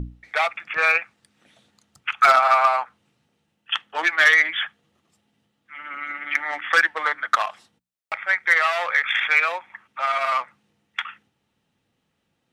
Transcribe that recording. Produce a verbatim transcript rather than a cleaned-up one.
Doctor J, uh, Willie Mays, mm, Freddie Biletnikoff. I think they all excel. Uh,